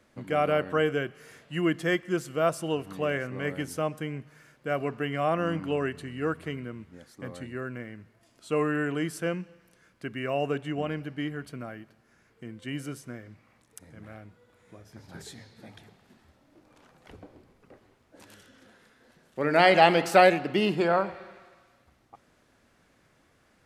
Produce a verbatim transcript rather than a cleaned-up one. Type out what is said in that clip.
God, Lord. I pray that you would take this vessel of clay yes, and Lord. make it something that would bring honor and glory to your kingdom yes, and to your name. So we release him to be all that you want him to be here tonight. In Jesus' name, amen. amen. Blessings. Bless you. Thank you. Well, tonight I'm excited to be here.